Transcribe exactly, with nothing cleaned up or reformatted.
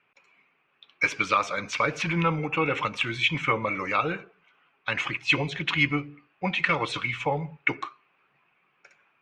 Es besaß einen Zweizylindermotor der französischen Firma Loyal, ein Friktionsgetriebe und die Karosserieform Duc.